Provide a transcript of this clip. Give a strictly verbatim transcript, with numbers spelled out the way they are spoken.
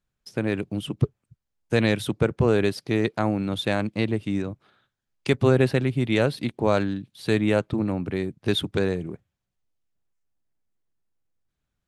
Tener un super, tener superpoderes que aún no se han elegido. ¿Qué poderes elegirías y cuál sería tu nombre de superhéroe?